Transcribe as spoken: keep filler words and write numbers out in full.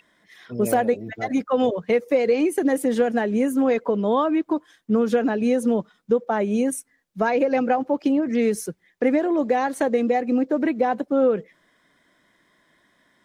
O é, Sardenberg então... como referência nesse jornalismo econômico, no jornalismo do país, vai relembrar um pouquinho disso. Em primeiro lugar, Sardenberg, muito obrigada por